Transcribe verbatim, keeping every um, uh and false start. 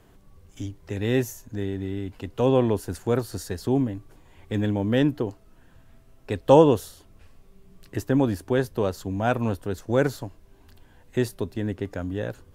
interés de, de que todos los esfuerzos se sumen. En el momento que todos estemos dispuestos a sumar nuestro esfuerzo, esto tiene que cambiar.